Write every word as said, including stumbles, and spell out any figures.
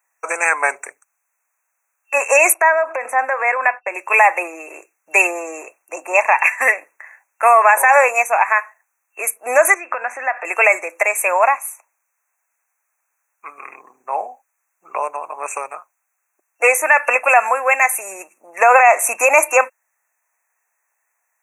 ¿Qué tienes en mente? He, he estado pensando ver una película de, de, de guerra, como basado oh. en eso, ajá. Es, no sé si conoces la película, el de trece horas. Mm, no, no, no, no me suena. Es una película muy buena si logra, si tienes tiempo